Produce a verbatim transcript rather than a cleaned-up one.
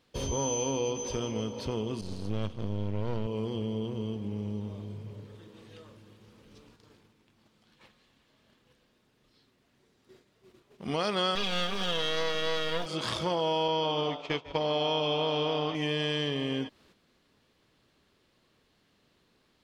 فاطمة الزهراء من از خاک پای